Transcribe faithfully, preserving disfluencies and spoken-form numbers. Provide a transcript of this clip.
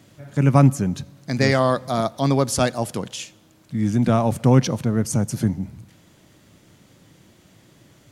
relevant sind. And they are uh, on the website auf Deutsch. Die sind da auf Deutsch auf der Website zu finden.